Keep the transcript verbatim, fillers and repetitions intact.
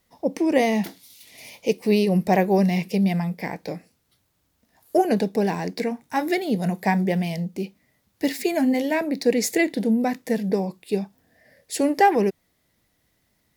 Oppure, e qui un paragone che mi è mancato, uno dopo l'altro avvenivano cambiamenti, perfino nell'ambito ristretto d'un batter d'occhio. Su un tavolo